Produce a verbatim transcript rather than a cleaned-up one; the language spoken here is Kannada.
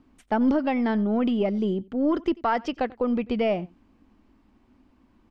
ಸ್ತಂಭಗಳನ್ನ ನೋಡಿ ಅಲ್ಲಿ ಪೂರ್ತಿ ಪಾಚಿ ಕಟ್ಕೊಂಡ್ಬಿಟ್ಟಿದೆ.